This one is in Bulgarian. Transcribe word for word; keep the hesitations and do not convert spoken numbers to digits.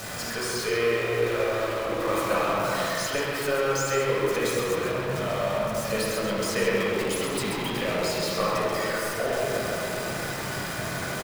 Естествено, серия от инструкции, които трябва да се изпратят